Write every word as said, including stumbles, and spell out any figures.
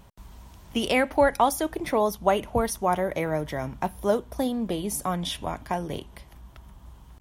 The airport also controls White Horse Water Aerodrome, a floatplane base on Schwatka Lake.